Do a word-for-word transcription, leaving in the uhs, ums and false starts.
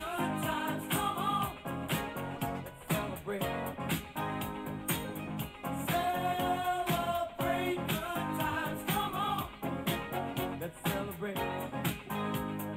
Good times, come on, let's celebrate. Celebrate good times, come on, let's celebrate.